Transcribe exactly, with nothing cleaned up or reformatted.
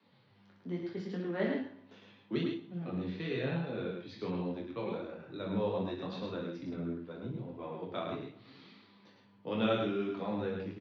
Des tristes nouvelles? Oui, Mmh. en effet, hein, heu, puisqu'on déplore la la mort en détention d'Alexis Navalny, on va en reparler. On a de grandes inquiétudes